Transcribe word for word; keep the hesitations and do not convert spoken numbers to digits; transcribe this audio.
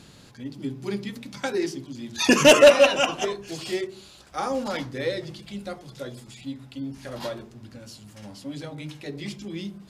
Cliente mesmo, por incrível que pareça, inclusive. É, porque, porque há uma ideia de que quem está por trás do Fuxico, quem trabalha publicando essas informações, é alguém que quer destruir